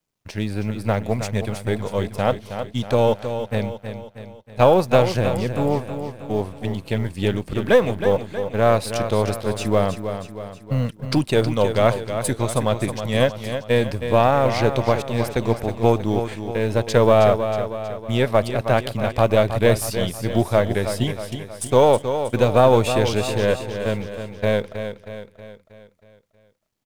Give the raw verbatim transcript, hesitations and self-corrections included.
czyli z nagłą śmiercią swojego ojca. I to em, to zdarzenie było, było wynikiem wielu problemów, bo raz czy to, że straciła mm, czucie w nogach psychosomatycznie, e, dwa, że to właśnie z tego powodu e, zaczęła miewać ataki, napady agresji, wybuchy agresji, co wydawało się, że się e, e,